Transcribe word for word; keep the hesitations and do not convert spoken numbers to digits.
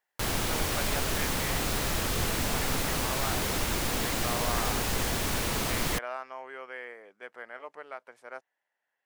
novio de, de Penélope en la tercera